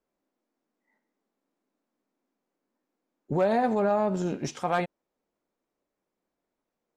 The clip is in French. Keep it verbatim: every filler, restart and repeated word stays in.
Ouais, voilà, je, je travaille